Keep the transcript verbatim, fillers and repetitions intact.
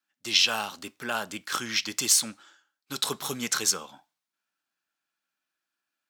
Des jarres, des plats, des cruches, des tessons, notre premier trésor.